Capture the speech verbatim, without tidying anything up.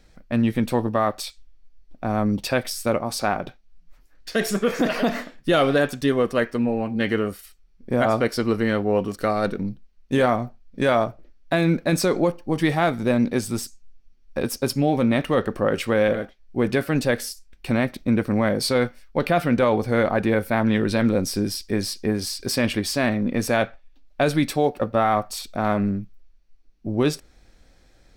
and you can talk about um, texts that are sad. Texts that are sad? Yeah, but they have to deal with like the more negative yeah. aspects of living in a world with God. And yeah, yeah. And and so what, what we have then is this, it's it's more of a network approach where right. where different texts connect in different ways. So what Catherine Dell with her idea of family resemblance is is is essentially saying is that as we talk about um, wisdom,